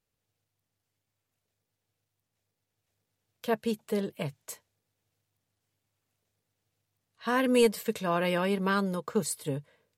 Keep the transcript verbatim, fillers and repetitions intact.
Kapitel ett. Härmed förklarar jag er man och hustru